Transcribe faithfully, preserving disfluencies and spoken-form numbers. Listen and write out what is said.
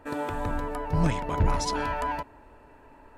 may pag-asa.